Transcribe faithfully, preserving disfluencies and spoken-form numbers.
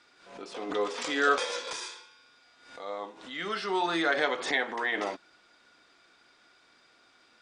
This one goes here. Um, usually I have a tambourine on.